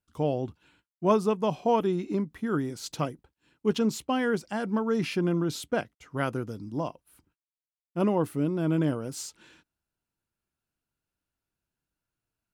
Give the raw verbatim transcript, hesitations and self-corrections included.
called, was of the haughty, imperious type, which inspires admiration and respect rather than love. An orphan and an heiress,